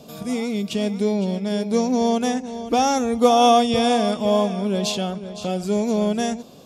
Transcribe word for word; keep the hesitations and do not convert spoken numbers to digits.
وقتی که دونه دونه برگای عمرشان خزونه